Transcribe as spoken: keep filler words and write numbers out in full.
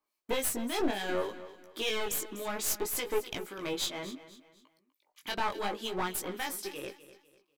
This memo gives more specific information about what he wants investigated.